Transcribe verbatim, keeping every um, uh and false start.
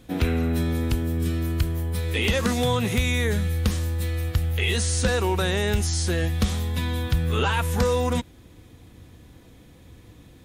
Everyone here is settled and set. Life rode